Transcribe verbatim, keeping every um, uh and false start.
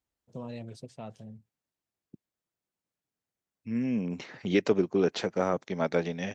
तुम्हारे हमेशा साथ हैं। हम्म, ये तो बिल्कुल अच्छा कहा आपकी माता जी ने।